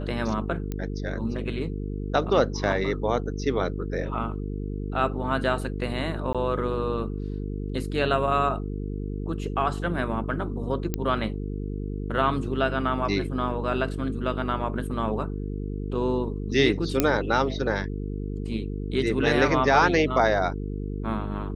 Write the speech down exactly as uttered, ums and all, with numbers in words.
जाते हैं वहाँ पर अच्छा घूमने अच्छा, के लिए। तब तो आप अच्छा वहाँ है, ये पर बहुत अच्छी बात बताई आपने। हाँ, आप वहाँ जा सकते हैं। और इसके अलावा कुछ आश्रम है वहाँ पर ना, बहुत ही पुराने। राम झूला का नाम जी आपने सुना होगा, लक्ष्मण झूला का नाम आपने सुना होगा। तो जी, ये कुछ सुना है, झूले नाम हैं। सुना है। जी, ये जी, झूले मैं हैं लेकिन वहाँ पर जा नहीं यहाँ। पाया। हाँ हाँ।